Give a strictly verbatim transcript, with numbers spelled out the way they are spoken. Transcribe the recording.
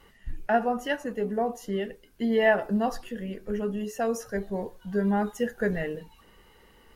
Avant-hier c'était Blantyre, hier North Curry, aujourd'hui South Reppo, demain Tyrconnell.